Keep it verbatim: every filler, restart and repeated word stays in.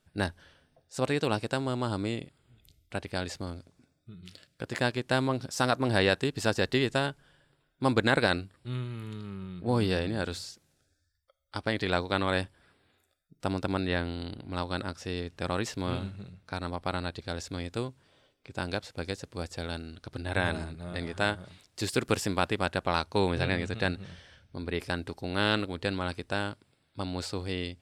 Nah, seperti itulah kita memahami radikalisme. Hmm. Ketika kita meng, sangat menghayati, bisa jadi kita membenarkan. Hmm. Oh ya, ini harus apa yang dilakukan oleh teman-teman yang melakukan aksi terorisme hmm. karena paparan radikalisme itu kita anggap sebagai sebuah jalan kebenaran, nah, nah, dan kita justru bersimpati pada pelaku misalnya hmm. gitu, dan hmm. memberikan dukungan, kemudian malah kita memusuhi